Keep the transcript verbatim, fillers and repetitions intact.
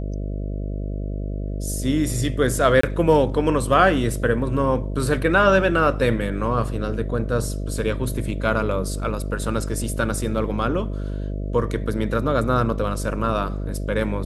Sí, sí, sí, pues a ver cómo, cómo nos va y esperemos no, pues el que nada debe, nada teme, ¿no? A final de cuentas, pues sería justificar a los, a las personas que sí están haciendo algo malo, porque pues mientras no hagas nada no te van a hacer nada, esperemos.